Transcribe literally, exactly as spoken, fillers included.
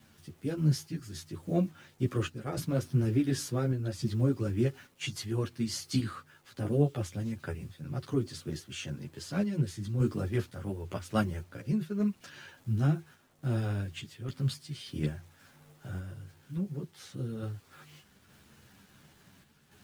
Постепенно, стих за стихом, и в прошлый раз мы остановились с вами на седьмой главе, четвертый стих второго послания к Коринфянам. Откройте свои священные писания на седьмой главе второго послания к Коринфянам на э, четвертом стихе. Э, ну вот... Э,